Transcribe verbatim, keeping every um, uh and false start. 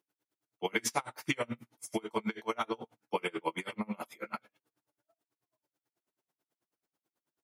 Por esta acción fue condecorado por el gobierno nacional.